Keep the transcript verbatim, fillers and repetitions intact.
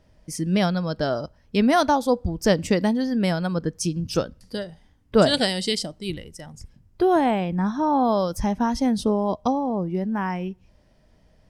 其实没有那么的，也没有到说不正确，但就是没有那么的精准。对对，就是可能有些小地雷这样子。对，然后才发现说哦，原来